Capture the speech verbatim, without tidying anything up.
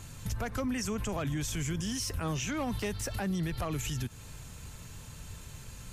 Pas comme les autres aura lieu ce jeudi, un jeu enquête animé par le fils de